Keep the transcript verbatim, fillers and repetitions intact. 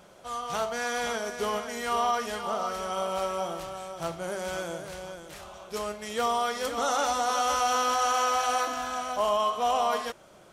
همه دنیای من، همه دنیای من، آقای